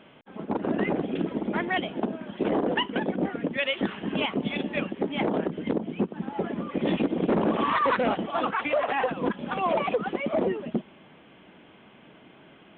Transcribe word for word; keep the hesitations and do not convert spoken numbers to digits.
I'm ready. Ready? Yeah. You too. Yeah. Oh, get out.